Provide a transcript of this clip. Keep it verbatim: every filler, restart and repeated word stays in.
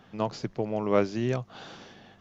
Non, que c'est pour mon loisir.